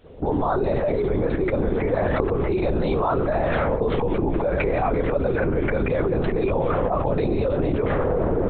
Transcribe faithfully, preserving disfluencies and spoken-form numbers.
वो मान ले रहा है कि भाई मैं स्पीकर में फिर है तो ठीक है, नहीं मानता है उसको प्रूव करके आगे फर्दर जनरेट करके एविडेंस ले लो अकॉर्डिंगली। और नहीं जो